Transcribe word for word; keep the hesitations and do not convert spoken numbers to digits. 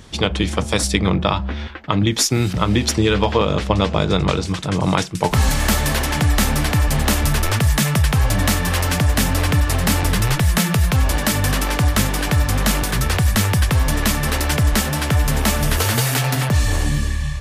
Ich natürlich verfestigen und da am liebsten, am liebsten jede Woche von dabei sein, weil es macht einfach am meisten Bock.